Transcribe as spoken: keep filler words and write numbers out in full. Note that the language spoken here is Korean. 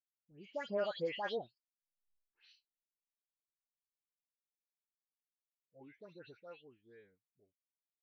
위장 제어가 제일 싸고, 어, 위장 제어 제일 싸고, 이제, 뭐,